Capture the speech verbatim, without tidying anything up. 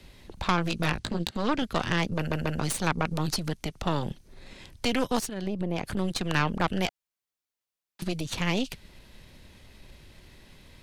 ផលវិបាកធ្ងន់ធ្ងរឬក៏អាចបណ្ដាលឲ្យស្លាប់បាត់បង់ជីវិតទៀតផងទីនោះអូស្ត្រាលីម្នាក់ក្នុងចំណោមដប់នាក់វិនិច្ឆ័យ